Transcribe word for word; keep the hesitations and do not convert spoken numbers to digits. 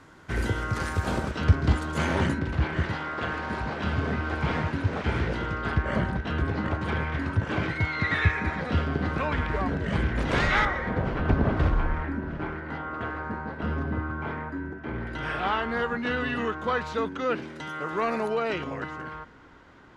I never knew you were quite so good at running away, Arthur.